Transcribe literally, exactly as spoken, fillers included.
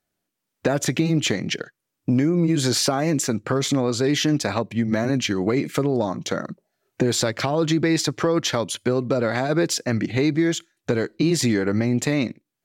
That's a game changer. Noom uses science and personalization to help you manage your weight for the long term. Their psychology-based approach helps build better habits and behaviors that are easier to maintain.